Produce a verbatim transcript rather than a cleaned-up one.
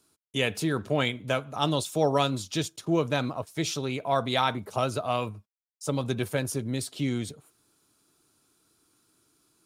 Yeah, to your point, that on those four runs, just two of them officially R B I because of some of the defensive miscues